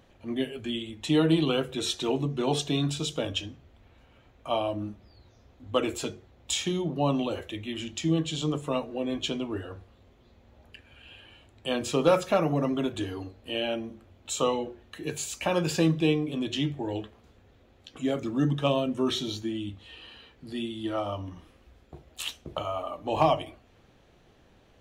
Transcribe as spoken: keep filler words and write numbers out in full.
I'm get, the T R D lift is still the Bilstein suspension, um, but it's a two one lift. It gives you two inches in the front, one inch in the rear. And so that's kind of what I'm going to do. And so it's kind of the same thing in the Jeep world. You have the Rubicon versus the the um, uh, Mojave.